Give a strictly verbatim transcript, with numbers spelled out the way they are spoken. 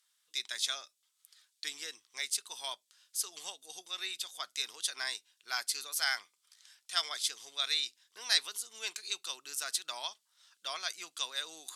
tiền tài trợ. Tuy nhiên, ngay trước cuộc họp, sự ủng hộ của Hungary cho khoản tiền hỗ trợ này là chưa rõ ràng. Theo Ngoại trưởng Hungary, nước này vẫn giữ nguyên các yêu cầu đưa ra trước đó. Đó là yêu cầu e u